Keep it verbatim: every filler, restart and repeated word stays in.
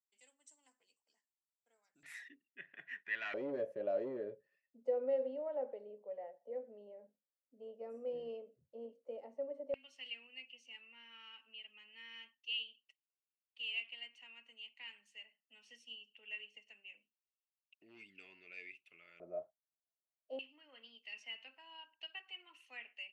Yo lloro mucho con las películas, pero bueno. Te la vives, te la vives. Yo me vivo la película, Dios mío. Dígame, este, hace mucho tiempo salió una que se llama Mi hermana Kate, que era que la chama tenía cáncer. No sé si tú la viste también. Uy, no, no la he visto, la verdad. Es muy bonita, o sea, toca, toca temas fuertes.